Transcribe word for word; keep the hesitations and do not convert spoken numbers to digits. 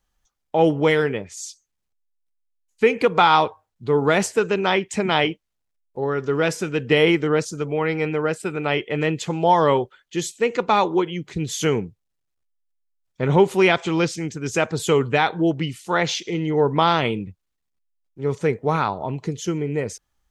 awareness. Think about the rest of the night tonight, or the rest of the day, the rest of the morning, and the rest of the night. And then tomorrow, just think about what you consume. And hopefully after listening to this episode, that will be fresh in your mind. You'll think, wow, I'm consuming this.